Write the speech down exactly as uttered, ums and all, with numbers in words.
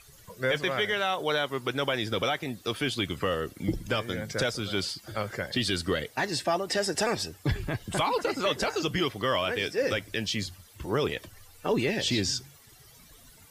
That's if they right. figure it out, whatever, but nobody needs to know. But I can officially confirm nothing. Tessa's just, okay. she's just great. I just followed Tessa Thompson. Follow Tessa. Oh, Tessa's a beautiful girl. I think. Like, and she's brilliant. Oh, yeah. She is